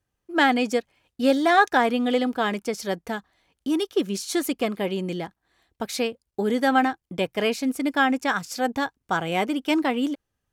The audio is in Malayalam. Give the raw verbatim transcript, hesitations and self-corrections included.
മാനേജർ എല്ലാ കാര്യങ്ങളിലും കാണിച്ച ശ്രദ്ധ എനിക്ക് വിശ്വസിക്കാൻ കഴിയുന്നില്ല, പക്ഷേ ഒരു തവണ ഡെക്കറേഷൻസിനു കാണിച്ച അശ്രദ്ധ പറയാതിരിക്കാൻ കഴിയില്ല.